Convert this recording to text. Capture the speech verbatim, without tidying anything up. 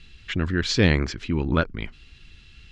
of your sayings if you will let me.